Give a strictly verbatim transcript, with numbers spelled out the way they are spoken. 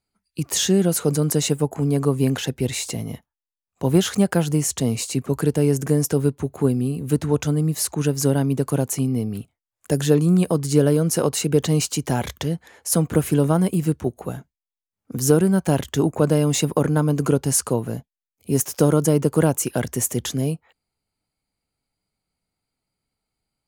i trzy rozchodzące się wokół niego większe pierścienie. Powierzchnia każdej z części pokryta jest gęsto wypukłymi, wytłoczonymi w skórze wzorami dekoracyjnymi, także linie oddzielające od siebie części tarczy są profilowane i wypukłe. Wzory na tarczy układają się w ornament groteskowy. Jest to rodzaj dekoracji artystycznej,